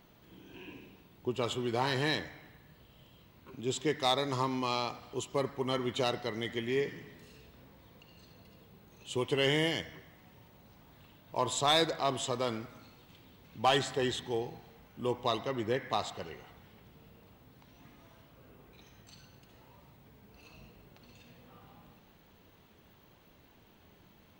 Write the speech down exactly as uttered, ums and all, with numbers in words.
कुछ असुविधाएं हैं जिसके कारण हम उस पर पुनर्विचार करने के लिए सोच रहे हैं और शायद अब सदन बाईस तेईस को लोकपाल का विधेयक पास करेगा।